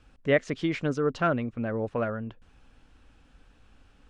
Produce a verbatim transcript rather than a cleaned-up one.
The executioners are returning from their awful errand.